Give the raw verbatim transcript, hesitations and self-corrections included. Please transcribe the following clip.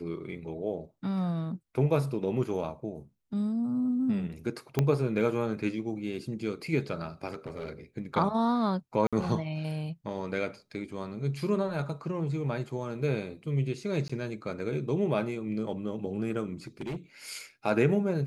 돈가스인 거고 음, 돈가스도 너무 좋아하고 음. 음, 그 돈가스는 내가 좋아하는 돼지고기에 심지어 튀겼잖아 바삭바삭하게 그러니까 아, 거의 뭐 그러네. 어, 내가 되게 좋아하는 그 주로 나는 약간 그런 음식을 많이 좋아하는데 좀 이제 시간이 지나니까 내가 너무 많이 없는 없는 먹는 이런 음식들이 아, 내 몸에는